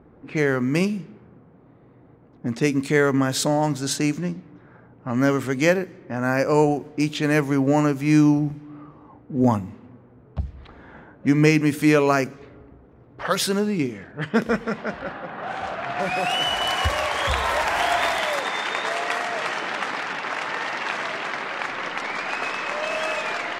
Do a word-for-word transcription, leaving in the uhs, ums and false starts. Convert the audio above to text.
care of me and taking care of my songs this evening. I'll never forget it, and I owe each and every one of you one. You made me feel like Person of the Year.